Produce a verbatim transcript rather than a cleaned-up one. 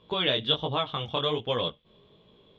কৈ ৰাজ্যসভাৰ সাংসদৰ ওপৰত